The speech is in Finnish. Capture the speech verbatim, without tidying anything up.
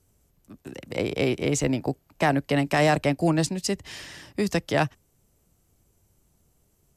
ei, ei, ei se niin kuin käynyt kenenkään järkeen, kunnes nyt sitten yhtäkkiä